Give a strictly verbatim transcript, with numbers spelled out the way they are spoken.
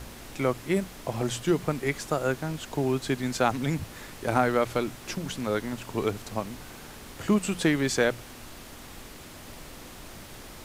Log ind og hold styr på en ekstra adgangskode til din samling. Jeg har i hvert fald tusind adgangskoder efterhånden. Pluto T V's app.